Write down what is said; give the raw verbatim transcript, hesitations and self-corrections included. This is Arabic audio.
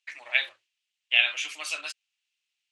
مرعبه. يعني بشوف مثلا ناس